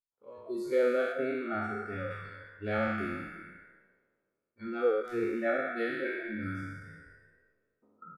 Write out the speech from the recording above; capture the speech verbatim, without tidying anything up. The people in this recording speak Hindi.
तो इसके अंदर तीन बना सकते हैं, इलेवन तीन अंदर इलेवन जेन बना सकते हैं।